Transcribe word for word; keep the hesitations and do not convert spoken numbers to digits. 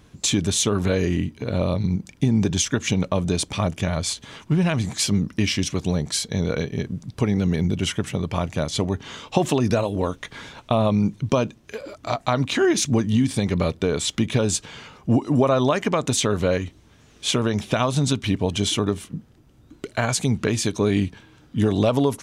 to the survey um, in the description of this podcast. We've been having some issues with links and uh, putting them in the description of the podcast. So we're hopefully that'll work. Um, but I'm curious what you think about this, because w- what I like about the survey, surveying thousands of people, just sort of asking basically your level of